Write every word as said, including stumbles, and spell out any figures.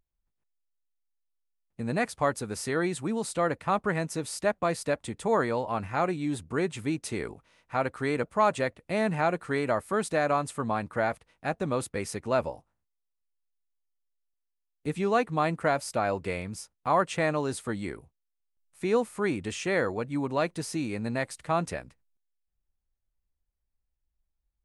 In the next parts of the series, we will start a comprehensive step-by-step tutorial on how to use Bridge V two, how to create a project, and how to create our first add-ons for Minecraft at the most basic level. If you like Minecraft-style games, our channel is for you. Feel free to share what you would like to see in the next content.